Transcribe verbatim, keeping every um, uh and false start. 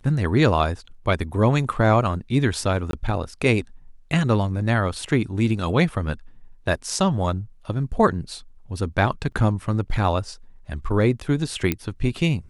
Then they realized, by the growing crowd on either side of the palace gate and along the narrow street leading away from it, that someone of importance was about to come from the palace and parade through the streets of Peking.